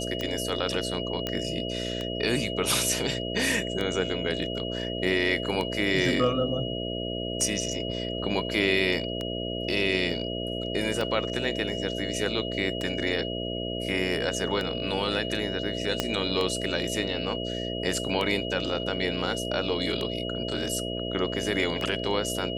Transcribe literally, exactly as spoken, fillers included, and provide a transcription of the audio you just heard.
Es que tienes toda la razón, como que sí. Uy, perdón, se me, se me salió un gallito. Eh, como Sin que, problema. sí, sí, sí, como que eh, en esa parte la inteligencia artificial lo que tendría que hacer, bueno, no la inteligencia artificial, sino los que la diseñan, ¿no? Es como orientarla también más a lo biológico. Entonces, creo que sería un reto bastante